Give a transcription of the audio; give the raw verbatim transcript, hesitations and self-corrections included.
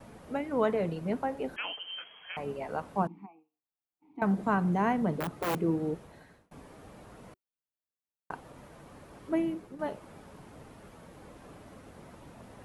ไม่รู้ว่าเดี๋ยวนี้ไม่ค่อยมีใครอะละครไทยจำความได้เหมือนจะเคยดูไม่ไม่